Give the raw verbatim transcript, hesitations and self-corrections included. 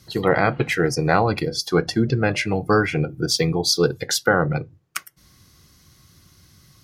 The circular aperture is analogous to a two-dimensional version of the single-slit experiment.